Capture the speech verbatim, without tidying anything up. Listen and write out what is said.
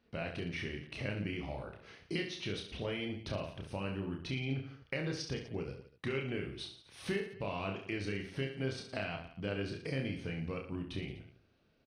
Back in shape can be hard. It's just plain tough to find a routine and to stick with it. Good news, Fitbod is a fitness app that is anything but routine.